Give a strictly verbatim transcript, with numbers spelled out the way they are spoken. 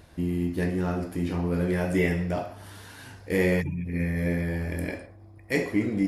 i piani alti, diciamo, della mia azienda. E, e- e quindi